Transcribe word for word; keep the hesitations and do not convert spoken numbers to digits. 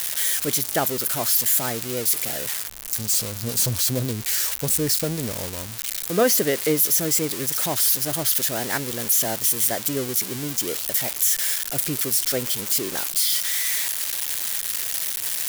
which is double the cost of five years ago. So that's so much money. What are they spending it all on? Well, most of it is associated with the cost of the hospital and ambulance services that deal with the immediate effects of people's drinking too much.